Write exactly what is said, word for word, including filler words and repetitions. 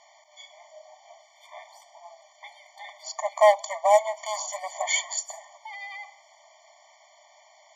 Скакалки Ваня пиздили фашисты.